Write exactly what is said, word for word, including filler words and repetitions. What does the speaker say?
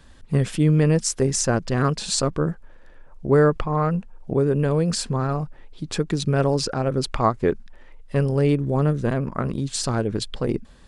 In a few minutes they sat down to supper, whereupon, with a knowing smile, he took his medals out of his pocket and laid one of them on each side of his plate.